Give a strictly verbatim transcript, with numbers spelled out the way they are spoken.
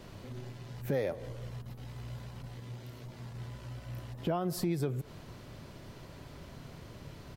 fail. John sees a